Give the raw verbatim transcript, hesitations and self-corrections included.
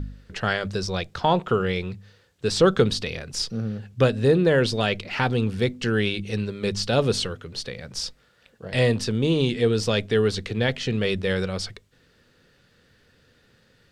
Triumph is like conquering the circumstance, mm-hmm. but then there's like having victory in the midst of a circumstance. Right. And to me, it was like there was a connection made there that I was like,